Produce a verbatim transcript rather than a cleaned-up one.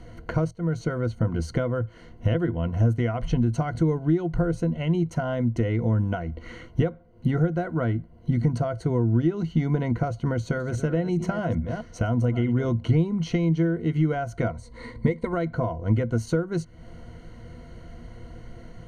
customer service from Discover. Everyone has the option to talk to a real person anytime, day or night. Yep, you heard that right. You can talk to a real human in customer service at any time. Sounds like a real game changer if you ask us. Make the right call and get the service